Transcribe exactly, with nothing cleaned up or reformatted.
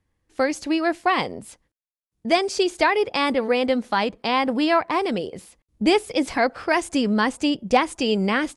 First we were friends. Then she started and a random fight and we are enemies. This is her crusty, musty, dusty, nasty